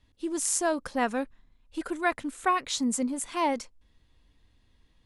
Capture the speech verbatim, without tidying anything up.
He was so clever, he could reckon fractions in his head.